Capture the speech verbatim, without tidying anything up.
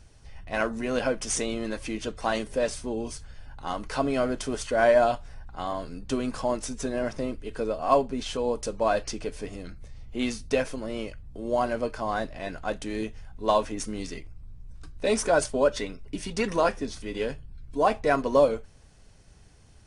and I really hope to see him in the future playing festivals, um, coming over to Australia, um, doing concerts and everything, because I'll be sure to buy a ticket for him. He's definitely one of a kind, and I do love his music. Thanks guys for watching. If you did like this video, like down below.